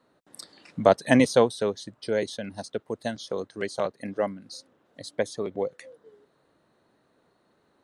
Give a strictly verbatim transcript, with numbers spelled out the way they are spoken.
But any social situation has the potential to result in romance, especially work.